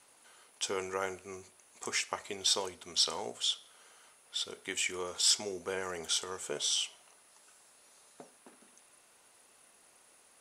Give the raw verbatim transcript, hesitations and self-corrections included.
turned round and pushed back inside themselves, so it gives you a small bearing surface.